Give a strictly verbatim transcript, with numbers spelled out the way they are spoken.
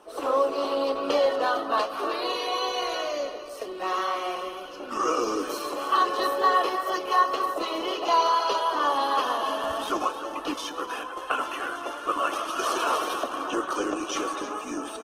So what? It's Superman. I don't care. But like, listen out. You're clearly just confused.